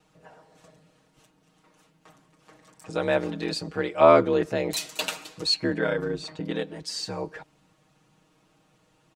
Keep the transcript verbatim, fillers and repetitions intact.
Because I'm having to do some pretty ugly things with screwdrivers to get it, and it's so